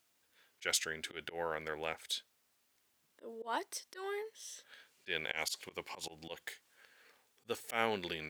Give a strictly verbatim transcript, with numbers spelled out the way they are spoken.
gesturing to a door on their left. The what dorms? Din asked with a puzzled look. The Foundling